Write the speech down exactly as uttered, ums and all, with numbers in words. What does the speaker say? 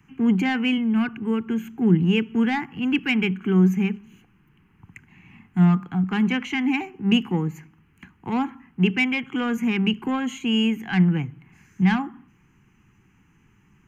Puja will not go to school, ये पूरा independent clause है, कंजक्शन uh, है बिकॉज, और डिपेंडेंट क्लोज है because she is unwell. Now